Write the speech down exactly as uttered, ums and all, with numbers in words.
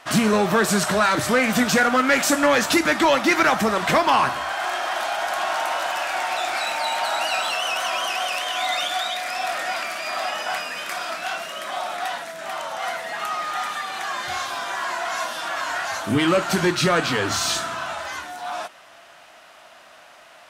D-Lo versus Collapse. Ladies and gentlemen, make some noise. Keep it going. Give it up for them. Come on. We look to the judges.